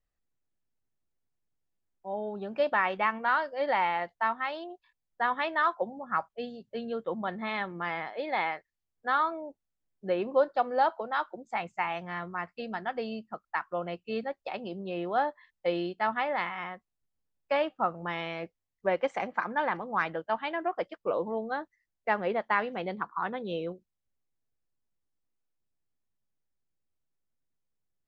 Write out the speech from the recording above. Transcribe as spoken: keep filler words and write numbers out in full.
Ồ, những cái bài đăng đó ý là tao thấy tao thấy nó cũng học y y như tụi mình ha, mà ý là nó điểm của trong lớp của nó cũng sàn sàn à, mà khi mà nó đi thực tập đồ này kia nó trải nghiệm nhiều á, thì tao thấy là cái phần mà về cái sản phẩm nó làm ở ngoài được tao thấy nó rất là chất lượng luôn á. Tao nghĩ là tao với mày nên học hỏi nó nhiều.